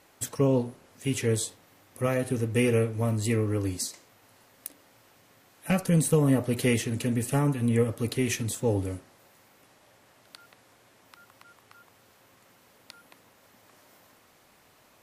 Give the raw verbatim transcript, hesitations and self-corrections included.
scroll features prior to the beta one point zero release. After installing application, it can be found in your applications folder.